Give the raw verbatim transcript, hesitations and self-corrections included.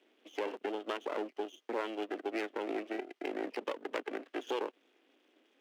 son los bonos más altos grandes del gobierno estadounidense en el Departamento de Tesoro.